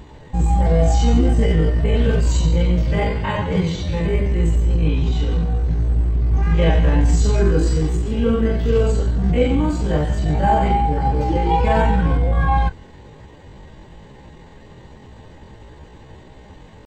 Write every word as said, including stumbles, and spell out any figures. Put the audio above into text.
Instalations del Hotel Occidental at Xcaret Destination. Y a tan solo seis kilómetros vemos la ciudad de Playa del Carmen.